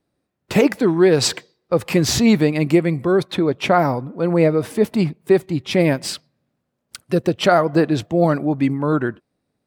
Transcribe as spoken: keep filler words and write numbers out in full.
take the risk of conceiving and giving birth to a child when we have a fifty-fifty chance that the child that is born will be murdered?